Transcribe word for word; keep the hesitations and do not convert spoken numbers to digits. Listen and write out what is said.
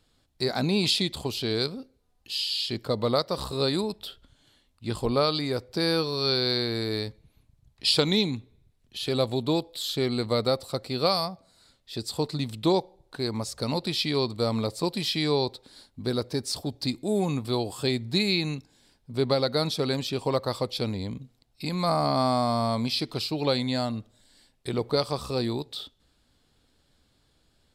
אני אישית חושב שקבלת אחריות יכולה לייתר שנים של עבודות של ועדת חקירה שצריכות לבדוק מסקנות אישיות והמלצות אישיות ולתת זכות טיעון ועורכי דין ובלגן שלם שיכול לקחת שנים. אם מי שקשור לעניין לוקח אחריות,